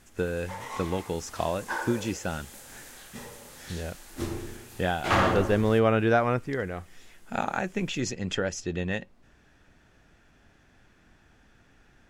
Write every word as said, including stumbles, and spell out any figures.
the the locals call it, Fujisan. Yeah. Yeah. Uh, Does Emily want to do that one with you or no? Uh, I think she's interested in it.